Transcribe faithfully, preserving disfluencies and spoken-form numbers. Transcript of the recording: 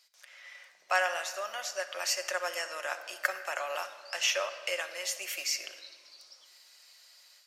Per a les dones de classe treballadora i camperola, això era més difícil.